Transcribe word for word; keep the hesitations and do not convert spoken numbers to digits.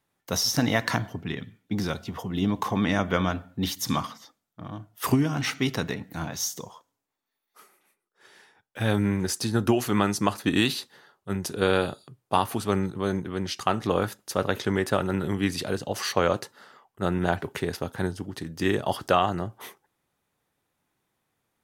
Das ist dann eher kein Problem. Wie gesagt, die Probleme kommen eher, wenn man nichts macht. Ja. Früher an später denken heißt es doch. Ähm, ist natürlich nur doof, wenn man es macht wie ich und äh, barfuß über den, über, den, über den Strand läuft, zwei, drei Kilometer und dann irgendwie sich alles aufscheuert und dann merkt, okay, es war keine so gute Idee, auch da, ne?